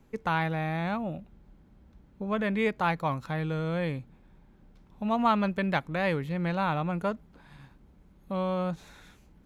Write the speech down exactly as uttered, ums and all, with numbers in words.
ที่ตายแล้วกูว่าแดนดี้ตายก่อนใครเลยเพราะเมื่อวานมันเป็นดักแด้อยู่ใช่ไหมล่ะแล้วมันก็เออ